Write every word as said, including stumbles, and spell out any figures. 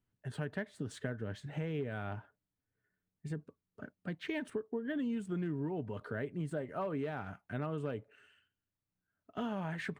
and so I texted the scheduler. I said, hey, uh, I said, by, by chance, we're, we're going to use the new rule book, right? And he's like, oh, yeah. And I was like, oh, I should